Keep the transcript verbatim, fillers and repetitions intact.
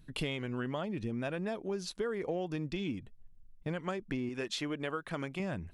came and reminded him that Annette was very old indeed, and it might be that she would never come again.